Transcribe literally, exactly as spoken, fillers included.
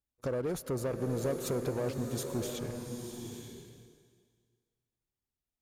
Королевство за организацию этой важной дискуссии.